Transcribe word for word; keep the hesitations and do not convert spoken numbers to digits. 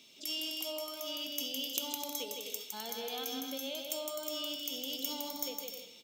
जी कोई तीजों पे, अरे अम्बे कोई तीजों पे।